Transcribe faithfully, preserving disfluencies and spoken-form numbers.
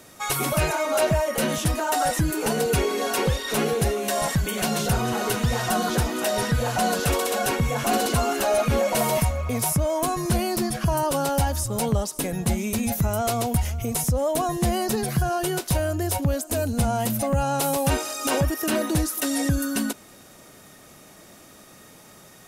It's so amazing how a life so lost can be found. It's so amazing how you turn this wasted life around. Now everything I do is for you.